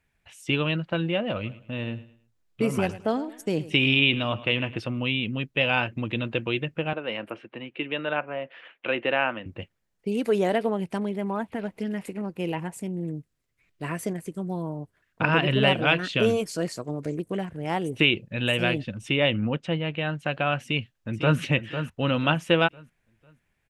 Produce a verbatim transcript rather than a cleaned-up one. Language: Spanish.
Sigo viendo hasta el día de hoy. Eh, Sí, normal. ¿cierto? Sí. Sí, no, es que hay unas que son muy, muy pegadas, como que no te podéis despegar de ellas, entonces tenéis que ir viéndolas re- reiteradamente. Sí, pues y ahora como que está muy de moda esta cuestión, así como que las hacen, las hacen así como, como Ah, en películas live reales. action. Eso, eso, como películas reales. Sí, en live Sí, action. Sí, hay muchas ya que han sacado así. Entonces, uno más se va.